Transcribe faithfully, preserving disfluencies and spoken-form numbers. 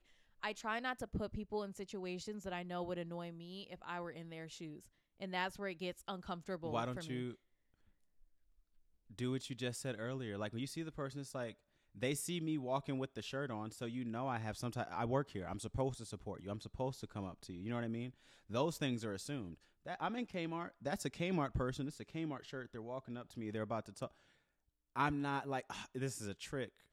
I try not to put people in situations that I know would annoy me if I were in their shoes. And that's where it gets uncomfortable. Why don't for you me. do what you just said earlier? Like when you see the person, it's like, they see me walking with the shirt on, so you know I have some type. I work here. I'm supposed to support you. I'm supposed to come up to you. You know what I mean? Those things are assumed. That I'm in Kmart. That's a Kmart person. It's a Kmart shirt. They're walking up to me. They're about to talk. I'm not like, oh, this is a trick.